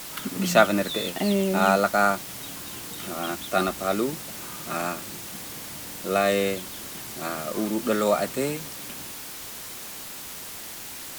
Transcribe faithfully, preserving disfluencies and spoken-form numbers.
bisa bener ke uh, laka uh, tanah Palu uh, lai uh, urut delo ate